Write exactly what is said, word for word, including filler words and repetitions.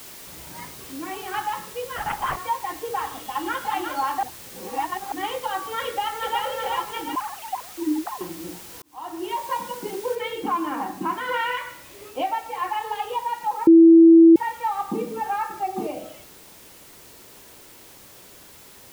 नहीं हाँ दस भी मार अच्छा अच्छी बात है करना चाहिए बात नहीं तो अपना ही बैग में डाल के अपने और ये सब तो बिल्कुल नहीं खाना है खाना है ये बच्चे अगर लाइएगा तो हम करके ऑफिस में रख देंगे